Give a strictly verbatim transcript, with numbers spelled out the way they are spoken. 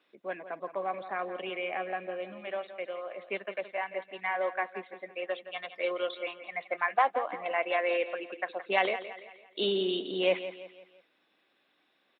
bueno, tampoco vamos a aburrir eh, hablando de números, pero es cierto que se han destinado casi sesenta y dos millones de euros en, en este mandato, en el área de políticas sociales, y, y es